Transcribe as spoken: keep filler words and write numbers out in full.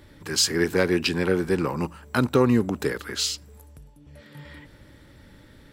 del segretario generale dell'ONU Antonio Guterres.